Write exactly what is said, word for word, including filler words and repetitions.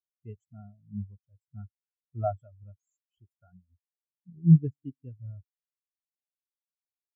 bezpieczna, nowoczesna plaża wraz z przystanią. Inwestycja za